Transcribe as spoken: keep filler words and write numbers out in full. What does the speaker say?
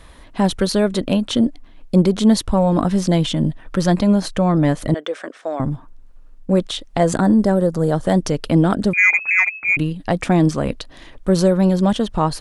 has preserved an ancient indigenous poem of his nation presenting the storm myth in a different form, which, as undoubtedly authentic and not devoid, I translate, preserving as much as possible